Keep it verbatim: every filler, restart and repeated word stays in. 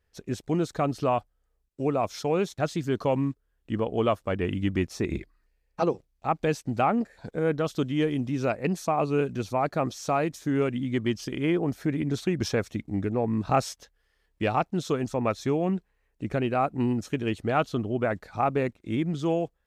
ist Bundeskanzler Olaf Scholz. Herzlich willkommen, lieber Olaf, bei der I G B C E. Hallo. Hab besten Dank, dass du dir in dieser Endphase des Wahlkampfs Zeit für die I G B C E und für die Industriebeschäftigten genommen hast. Wir hatten zur Information die Kandidaten Friedrich Merz und Robert Habeck ebenso